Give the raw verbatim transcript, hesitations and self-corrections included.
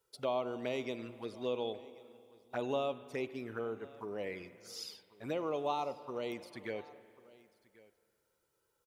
daughter, Megan, was little, I loved taking her to parades. And there were a lot of parades to go to.